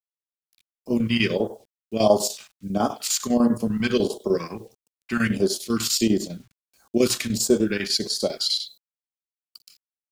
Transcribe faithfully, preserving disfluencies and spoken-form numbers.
O'Neill, whilst not scoring for Middlesbrough during his first season, was considered a success.